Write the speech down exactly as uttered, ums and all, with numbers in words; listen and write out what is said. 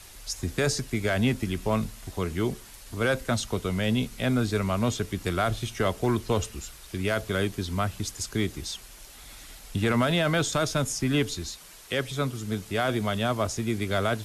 Στη θέση τηγανίτη λοιπόν του χωριού βρέθηκαν σκοτωμένοι ένας Γερμανός επιτελάρχης και ο ακόλουθός τους, στη διάρκεια δηλαδή της μάχης της Κρήτης. Οι Γερμανοί αμέσως άρχισαν τις συλλήψεις. Έπιασαν τους Μιλτιάδη, Μανιά, Βασίλη, Διγαλάκη